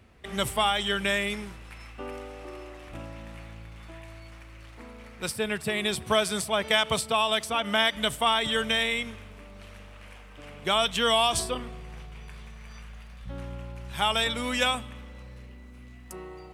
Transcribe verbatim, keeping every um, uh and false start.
Magnify your name. Let's entertain his presence like apostolics. I magnify your name. God, you're awesome. Hallelujah.